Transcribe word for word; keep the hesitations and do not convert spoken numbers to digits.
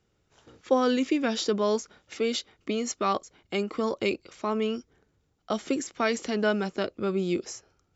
for leafy vegetables, fish, bean sprouts and quail egg farming a fixed price tender method will be used